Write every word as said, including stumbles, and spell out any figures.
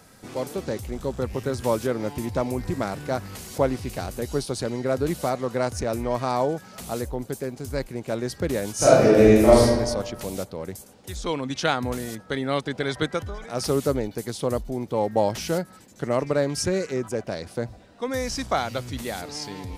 supporto tecnico per poter svolgere un'attività multimarca qualificata, e questo siamo in grado di farlo grazie al know-how, alle competenze tecniche, all'esperienza dei nostri soci fondatori. Chi sono, diciamoli, per i nostri telespettatori? Assolutamente, che sono appunto Bosch, Knorr-Bremse e Z F. Come si fa ad affiliarsi?